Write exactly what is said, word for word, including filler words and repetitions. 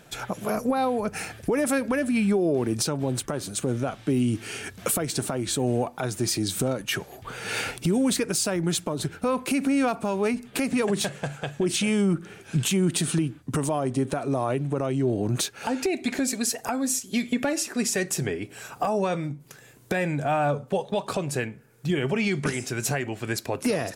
Well, well, whenever whenever you yawn in someone's presence, whether that be face-to-face or, as this is, virtual, you always get the same response. Oh, keeping you up, are we? Keeping you up, which, which you dutifully provided that line when I yawned. I did, because it was, I was, you, you basically said to me, oh, um, Ben, uh, what, what content, you know, what are you bringing to the table for this podcast? Yeah.